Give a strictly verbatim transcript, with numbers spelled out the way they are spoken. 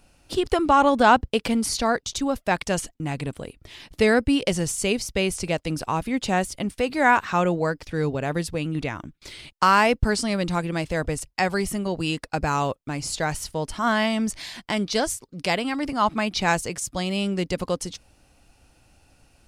keep them bottled up, it can start to affect us negatively. Therapy is a safe space to get things off your chest and figure out how to work through whatever's weighing you down. I personally have been talking to my therapist every single week about my stressful times and just getting everything off my chest, explaining the difficult situations